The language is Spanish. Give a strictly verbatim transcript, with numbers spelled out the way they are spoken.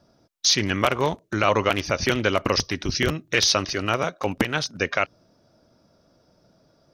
Sin embargo, la organización de la prostitución es sancionada con penas de cárcel.